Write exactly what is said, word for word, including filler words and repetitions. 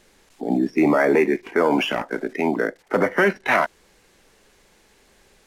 when you see my latest film, Shaka the Tingler. For the first time,